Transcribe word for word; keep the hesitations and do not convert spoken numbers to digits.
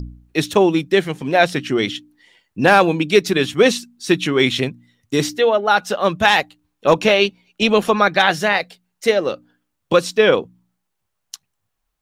is totally different from that situation. Now, when we get to this risk situation, there's still a lot to unpack, okay? Even for my guy, Zach Taylor. But still,